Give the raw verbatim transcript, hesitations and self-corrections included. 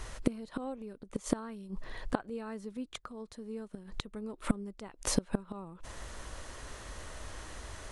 They had hardly uttered the sighing that the eyes of each called to the other to bring up from the depths of her heart.